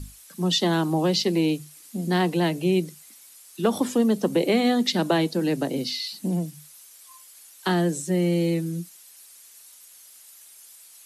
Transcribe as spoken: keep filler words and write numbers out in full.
כמו שהמורה שלי נהג להגיד, לא חופרים את הבאר כשהבית עולה באש. אז